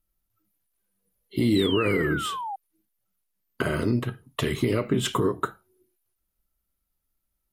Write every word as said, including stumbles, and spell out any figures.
He arose, and, taking up his crook,